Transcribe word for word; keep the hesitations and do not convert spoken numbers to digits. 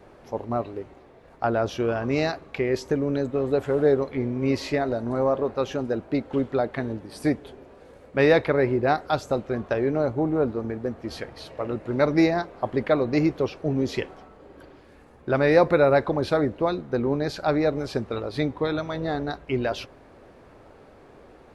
informarle a la ciudadanía que este lunes dos de febrero inicia la nueva rotación del pico y placa en el distrito, medida que regirá hasta el treinta y uno de julio del dos mil veintiséis. Para el primer día aplica los dígitos uno y siete. La medida operará como es habitual de lunes a viernes entre las cinco de la mañana y las